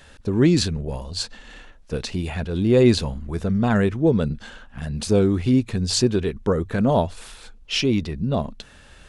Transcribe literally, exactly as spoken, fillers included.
The reason was that he had a liaison with a married woman, and though he considered it broken off, she did not.